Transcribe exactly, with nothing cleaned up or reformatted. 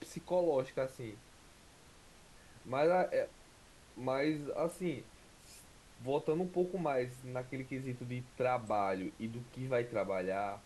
psicológica, assim. Mas, a- é, mas assim, voltando um pouco mais naquele quesito de trabalho e do que vai trabalhar,